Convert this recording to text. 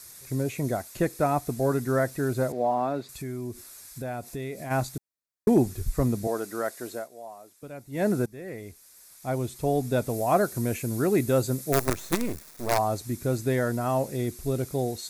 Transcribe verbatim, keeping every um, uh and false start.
The commission got kicked off the board of directors at W A S to that they asked to be moved from the board of directors at W A S. But at the end of the day, I was told that the Water Commission really doesn't oversee W A S because they are now a political